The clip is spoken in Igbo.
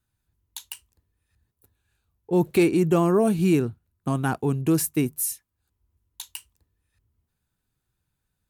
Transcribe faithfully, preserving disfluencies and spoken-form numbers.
Òkè Idanro Hill nọ na Ondo Steeti.